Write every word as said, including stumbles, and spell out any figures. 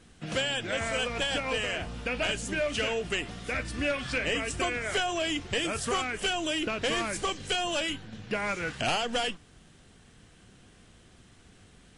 Bad, yeah, that's not that Jovi. there. Now, that's, that's music. Jovi. That's music. It's right from there. Philly. It's that's from right. Philly. That's it's right. from Philly. Got it. All right.